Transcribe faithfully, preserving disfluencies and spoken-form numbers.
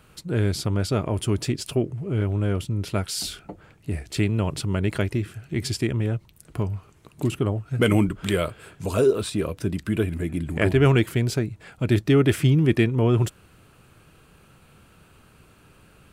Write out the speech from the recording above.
øh, som er så autoritetstro. Øh, hun er jo sådan en slags ja, tjenende ånd, som man ikke rigtig eksisterer mere på. Gudskelov. Ja. Men hun bliver vred og siger op, da de bytter hende væk i Ludo. Ja, det vil hun ikke finde sig i. Og det, det er jo det fine ved den måde, hun